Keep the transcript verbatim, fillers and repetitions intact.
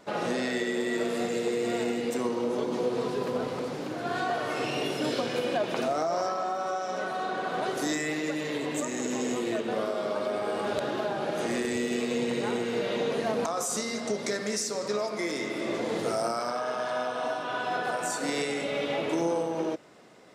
Asi kukemiso dilongi. Asi ku